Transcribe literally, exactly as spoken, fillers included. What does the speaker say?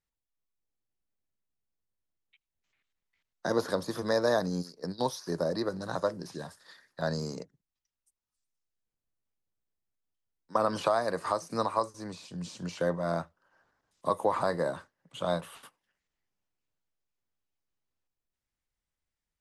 اي بس خمسين في المية ده يعني النص تقريبا ان انا هفلس يعني. يعني ما انا مش عارف، حاسس ان انا حظي مش مش مش هيبقى اقوى حاجة يعني. مش عارف.